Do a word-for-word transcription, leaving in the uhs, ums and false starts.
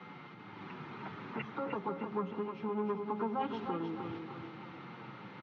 Что такое такое, что ничего не мог показать, что ли?